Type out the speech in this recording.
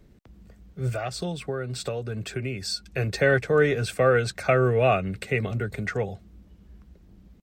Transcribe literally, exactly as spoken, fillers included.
Vassals were installed in Tunis, and territory as far as Kairouan came under control.